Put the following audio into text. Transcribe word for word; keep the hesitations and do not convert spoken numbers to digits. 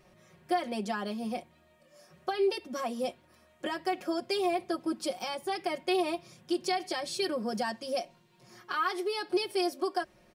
करने जा रहे हैं। पंडित भाई हैं, प्रकट होते हैं तो कुछ ऐसा करते हैं कि चर्चा शुरू हो जाती है। आज भी अपने फेसबुक